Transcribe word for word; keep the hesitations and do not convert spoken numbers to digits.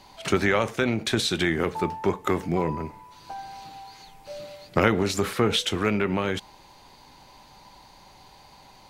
to the authenticity of the Book of Mormon. I was the first to render my